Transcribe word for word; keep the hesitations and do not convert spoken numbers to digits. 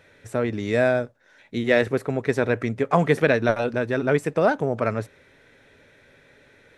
esta habilidad. Y ya después como que se arrepintió. Aunque espera, ¿la, la- ya la viste toda? Como para no...